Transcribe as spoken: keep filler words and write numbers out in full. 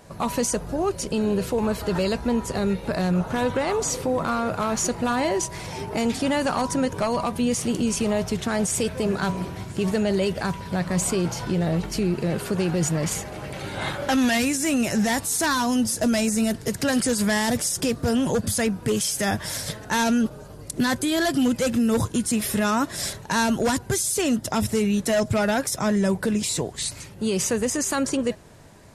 Offer support in the form of development um, um, programs for our, our suppliers. And, you know, the ultimate goal obviously is, you know, to try and set them up, give them a leg up, like I said, you know, to uh, for their business. Amazing. That sounds amazing. Het, het klinkt soos werkskepping op sy beste. Um, Natuurlijk moet ek nog ietsie vra. Um, what percent of the retail products are locally sourced? Yes, so this is something that